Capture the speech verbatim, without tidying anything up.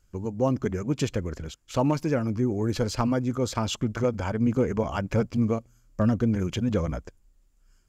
लोक बंद करने को चेष्टा करते समस्ते जानते ओडिशार सामाजिक सांस्कृतिक धार्मिक एवं आध्यात्मिक प्राणकेन्द्र होउछन्ति जगन्नाथ।